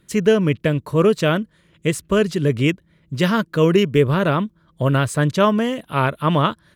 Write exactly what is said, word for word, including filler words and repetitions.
ᱥᱟᱫᱟᱥᱤᱫᱟᱹ ᱢᱤᱫᱴᱟᱝ ᱠᱷᱚᱨᱚᱪ ᱟᱱ ᱥᱯᱟᱨᱡ ᱞᱟᱹᱜᱤᱫ ᱡᱟᱦᱟᱸ ᱠᱟᱹᱣᱰᱤ ᱵᱮᱵᱷᱟᱨᱟᱢ ᱚᱱᱟ ᱥᱟᱧᱪᱟᱣ ᱢᱮ ᱟᱨ ᱟᱢᱟᱜ